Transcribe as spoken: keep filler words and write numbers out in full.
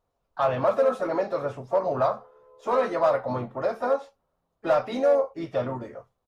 Además de los elementos de su fórmula, suele llevar como impurezas platino y telurio.